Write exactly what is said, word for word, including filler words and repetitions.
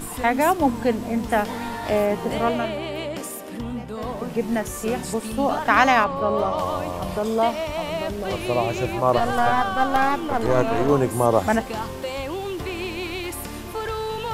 حاجه ممكن انت آه تقرا لنا الجبنه السيح. بصوا تعالى يا عبد الله عبد الله عبد الله بصراحه شيف ما راح. عبد الله عبد الله عبد الله عيونك ما راح.